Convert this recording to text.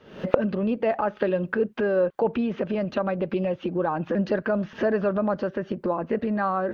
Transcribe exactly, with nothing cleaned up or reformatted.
întrunite astfel încât copiii să fie în cea mai deplină siguranță. Încercăm să rezolvăm această situație prin a